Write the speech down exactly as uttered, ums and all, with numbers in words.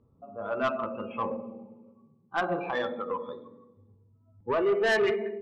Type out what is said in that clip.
بعلاقة الحب. هذه الحياة الروحية. ولذلك